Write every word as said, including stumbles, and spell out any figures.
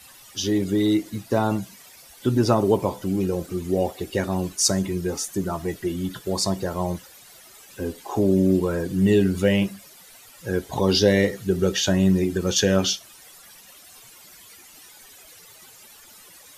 G V, I T A M, tous des endroits partout. Et là, on peut voir que quarante-cinq universités dans vingt pays, trois cent quarante euh, cours, euh, mille vingt euh, projets de blockchain et de recherche.